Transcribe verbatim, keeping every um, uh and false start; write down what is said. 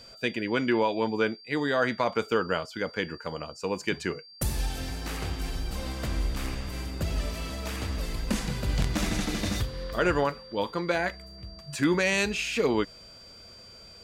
thinking he wouldn't do well at Wimbledon. Here we are. He popped a third round. So we got Pedro coming on. So let's get to it. All right, everyone. Welcome back. Two-man show.